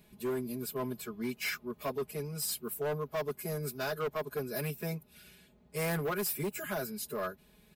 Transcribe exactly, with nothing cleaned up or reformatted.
doing in this moment to reach Republicans, reform Republicans, MAGA Republicans, anything, and what his future has in store.